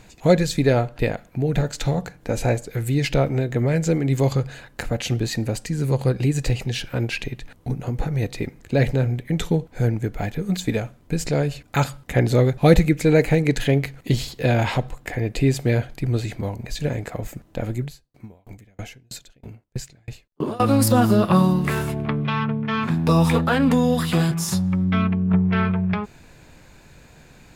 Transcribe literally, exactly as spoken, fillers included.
Heute ist wieder der Montagstalk, das heißt, wir starten gemeinsam in die Woche, quatschen ein bisschen, was diese Woche lesetechnisch ansteht und noch ein paar mehr Themen. Gleich nach dem Intro hören wir beide uns wieder. Bis gleich. Ach, keine Sorge, heute gibt es leider kein Getränk. Ich äh, habe keine Tees mehr, die muss ich morgen erst wieder einkaufen. Dafür gibt es morgen wieder was Schönes zu trinken. Bis gleich. Morgenswache auf, brauche ein Buch jetzt.